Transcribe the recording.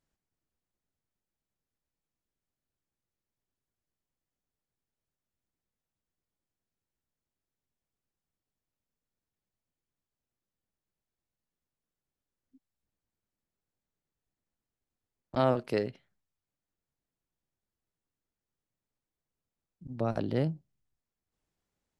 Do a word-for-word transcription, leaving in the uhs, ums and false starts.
Ah, ok, vale.